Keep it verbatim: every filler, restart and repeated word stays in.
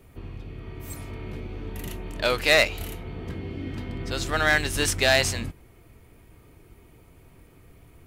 Okay. So let's run around as this guy, and